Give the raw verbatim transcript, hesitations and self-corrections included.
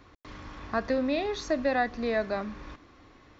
а ты умеешь собирать лего